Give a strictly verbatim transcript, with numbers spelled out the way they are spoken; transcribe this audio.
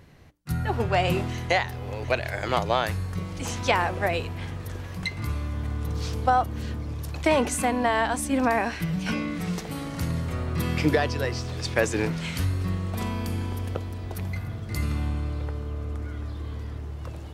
No way. Yeah, well, whatever. I'm not lying. Yeah, right. Well, thanks, and uh, I'll see you tomorrow. Congratulations, Miz President.